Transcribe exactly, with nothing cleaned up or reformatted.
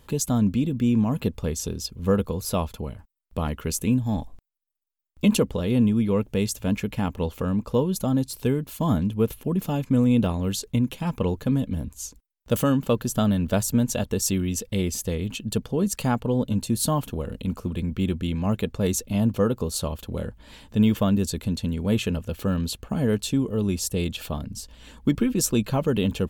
Focused on B two B Marketplaces, Vertical Software, by Christine Hall. Interplay, a New York-based venture capital firm, closed on its third fund with forty-five million dollars in capital commitments. The firm, focused on investments at the Series A stage, deploys capital into software, including B two B Marketplace and vertical software. The new fund is a continuation of the firm's prior two early-stage funds. We previously covered Interplay